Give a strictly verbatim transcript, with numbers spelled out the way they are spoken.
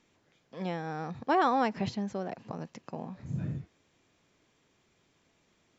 ya why are all my questions so like political